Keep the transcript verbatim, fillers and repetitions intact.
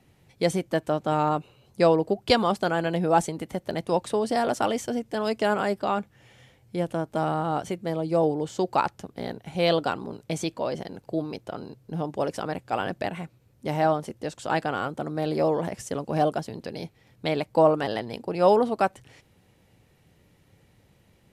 Ja sitten tota, joulukukkia mä ostan aina ne hyväsintit, että ne tuoksuu siellä salissa sitten oikeaan aikaan. Ja tota, sitten meillä on joulusukat. Meidän Helgan, mun esikoisen kummit, on, he on puoliksi amerikkalainen perhe. Ja he on sitten joskus aikanaan antanut meille joululahjaksi silloin, kun Helga syntyi, niin meille kolmelle niin kuin joulusukat.